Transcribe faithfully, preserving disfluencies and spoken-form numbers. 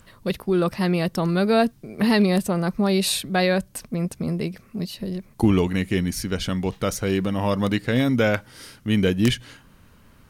hogy kullog Hamilton mögött. Hamiltonnak ma is bejött, mint mindig. Úgyhogy... Kullognék én is szívesen Bottas helyében a harmadik helyen, de mindegy is.